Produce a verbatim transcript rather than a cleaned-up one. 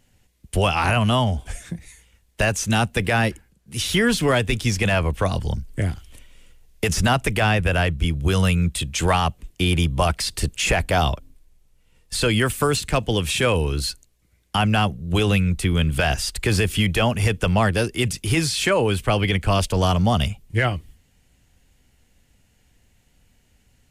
Boy, I don't know. That's not the guy. Here's where I think he's going to have a problem. Yeah. It's not the guy that I'd be willing to drop eighty bucks to check out. So your first couple of shows, I'm not willing to invest. Because if you don't hit the mark, it's, his show is probably going to cost a lot of money. Yeah.